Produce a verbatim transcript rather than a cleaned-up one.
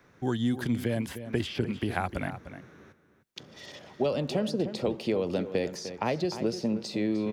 were you convinced they shouldn't be happening? Well, in terms of the Tokyo Olympics, I just listened to